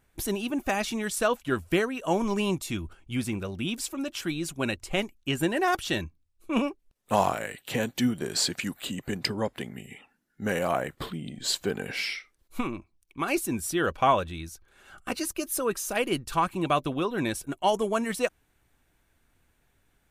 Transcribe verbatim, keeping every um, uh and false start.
and even fashion yourself your very own lean-to using the leaves from the trees when a tent isn't an option. I can't do this if you keep interrupting me. May I please finish? Hmm, my sincere apologies. I just get so excited talking about the wilderness and all the wonders it...